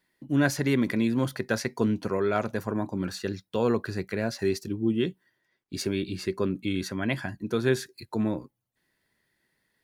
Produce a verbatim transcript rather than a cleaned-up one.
una serie de mecanismos que te hace controlar de forma comercial todo lo que se crea, se distribuye y se, y se, y se maneja. Entonces, como